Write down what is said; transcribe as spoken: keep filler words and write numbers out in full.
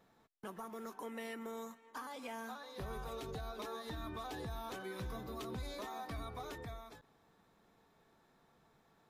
Nos vamos, nos comemos allá. Yo voy con los diablos allá, para allá. Viven con tu amiga, acá, pa' acá.